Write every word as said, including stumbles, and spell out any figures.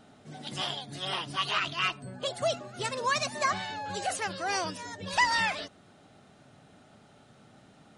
Hey, Tweet, do you have any more of this stuff? We just have grounds. Killer!